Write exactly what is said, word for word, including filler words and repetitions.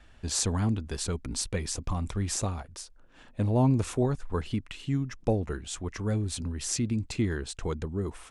surrounded this open space upon three sides, and along the fourth were heaped huge boulders which rose in receding tiers toward the roof.